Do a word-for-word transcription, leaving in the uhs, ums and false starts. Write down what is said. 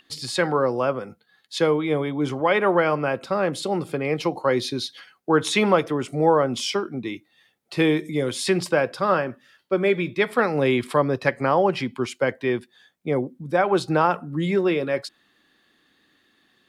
December eleventh. So, you know, it was right around that time, still in the financial crisis, where it seemed like there was more uncertainty to, you know, since that time, but maybe differently from the technology perspective, you know, that was not really an ex.